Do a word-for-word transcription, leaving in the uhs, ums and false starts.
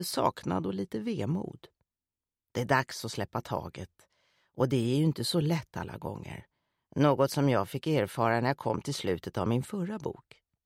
saknad och lite vemod. Det är dags att släppa taget. Och det är ju inte så lätt alla gånger. Något som jag fick erfara när jag kom till slutet av min förra bok.